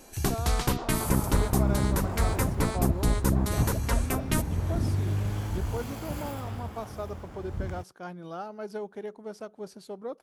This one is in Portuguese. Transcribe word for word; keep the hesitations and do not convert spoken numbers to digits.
Tipo assim, depois eu dou uma, uma passada para poder pegar as carnes lá, mas eu queria conversar com você sobre outra